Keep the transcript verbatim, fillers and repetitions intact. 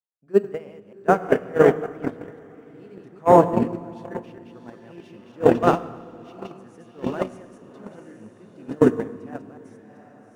Good day, Doctor Harold Reason. Needing to call you for prescription for my patient Jill Buck. She needs a zithrilisis and two hundred fifty milligram tablets.